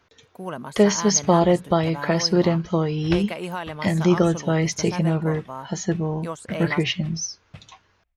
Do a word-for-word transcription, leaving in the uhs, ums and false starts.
This was spotted by a Crestwood employee, and legal advice taken over possible repercussions.